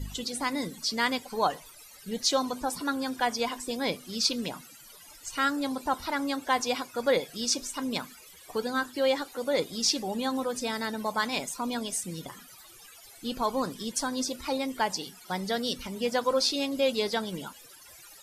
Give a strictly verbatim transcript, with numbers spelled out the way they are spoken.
주지사는 지난해 구월 유치원부터 삼 학년까지의 학생을 이십 명, 사 학년부터 팔 학년까지의 학급을 이십삼 명, 고등학교의 학급을 이십오 명으로 제한하는 법안에 서명했습니다. 이 법은 이천이십팔 년까지 완전히 단계적으로 시행될 예정이며